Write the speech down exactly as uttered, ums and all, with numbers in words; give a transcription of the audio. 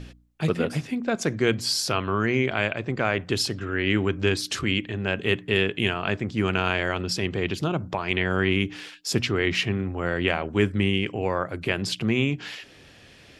I, th- I think that's a good summary. I, I think I disagree with this tweet in that it, it, you know, I think you and I are on the same page. It's not a binary situation where, yeah, with me or against me.